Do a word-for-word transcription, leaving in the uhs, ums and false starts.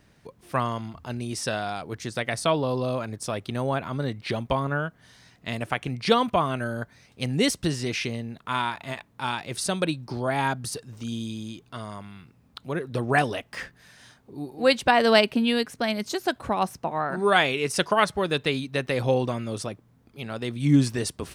from Anissa, which is like I saw Lolo and it's like, you know what, I'm gonna jump on her, and if I can jump on her in this position, uh, uh, if somebody grabs the um what the relic. Which, by the way, can you explain? It's just a crossbar, right? It's a crossbar that they that they hold on those, like, you know, they've used this before.